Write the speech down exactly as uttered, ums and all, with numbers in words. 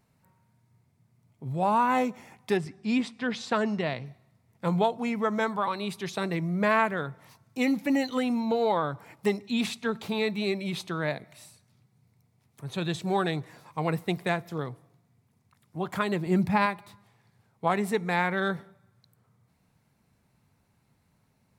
Why does Easter Sunday and what we remember on Easter Sunday matter infinitely more than Easter candy and Easter eggs? And so this morning, I want to think that through. What kind of impact? Why does it matter?